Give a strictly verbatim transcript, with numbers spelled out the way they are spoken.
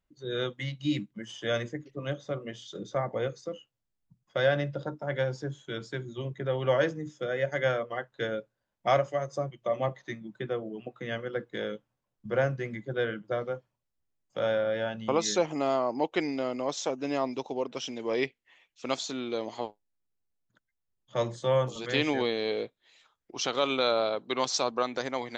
بيجيب، مش يعني فكرة إنه يخسر مش صعبة يخسر. فيعني أنت خدت حاجة سيف سيف زون كده، ولو عايزني في أي حاجة معاك، آه، أعرف واحد صاحبي بتاع ماركتينج وكده، وممكن يعمل لك براندنج كده للبتاع ده. فيعني خلاص احنا ممكن نوسع الدنيا عندكم برضه عشان نبقى ايه في نفس خلصان المحافظتين ماشي. و... وشغال، آه، بنوسع البراند ده هنا وهناك.